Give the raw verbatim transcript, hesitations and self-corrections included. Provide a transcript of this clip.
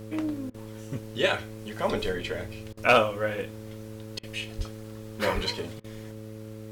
Yeah, your commentary track. Oh, right. Dipshit. No, I'm just kidding.